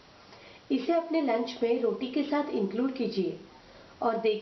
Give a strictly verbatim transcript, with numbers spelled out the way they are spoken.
इसे अपने लंच में रोटी के साथ इंक्लूड कीजिए और देखिए